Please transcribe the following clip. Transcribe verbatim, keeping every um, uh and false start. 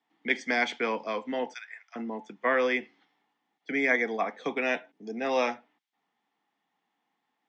mixed mash bill of malted and unmalted barley. To me, I get a lot of coconut, vanilla,